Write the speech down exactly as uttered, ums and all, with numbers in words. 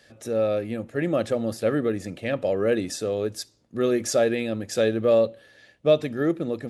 Uh, you know, pretty much almost everybody's in camp already, so it's really exciting. I'm excited about about the group and looking